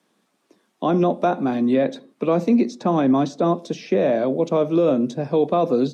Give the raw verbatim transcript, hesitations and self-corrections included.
I'm not Batman yet, but I think it's time I start to share what I've learned to help others